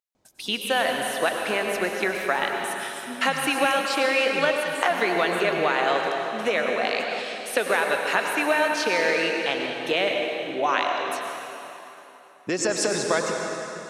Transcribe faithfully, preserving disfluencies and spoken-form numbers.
Pizza and sweatpants with your friends. Pepsi Wild Cherry lets everyone get wild their way. So grab a Pepsi Wild Cherry and get wild. This episode is brought to you